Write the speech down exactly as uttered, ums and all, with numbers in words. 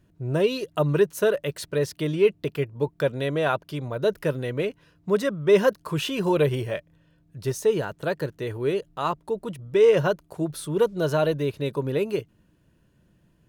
नई अमृतसर एक्सप्रेस के लिए टिकट बुक करने में आपकी मदद करने में मुझे बेहद खुशी हो रही है, जिससे यात्रा करते हुए आपको कुछ बेहद खूबसूरत नज़ारे देखने को मिलेंगे।